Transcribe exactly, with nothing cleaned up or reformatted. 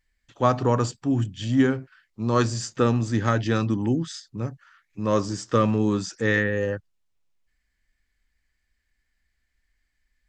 Quatro horas por dia nós estamos irradiando luz, né? Nós estamos é,